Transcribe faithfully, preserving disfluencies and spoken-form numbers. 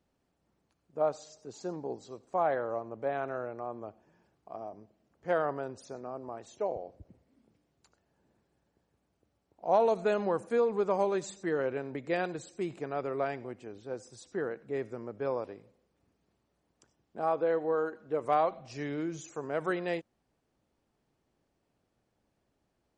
Thus, the symbols of fire on the banner and on the um, paraments and on my stole. All of them were filled with the Holy Spirit and began to speak in other languages as the Spirit gave them ability. Now there were devout Jews from every nation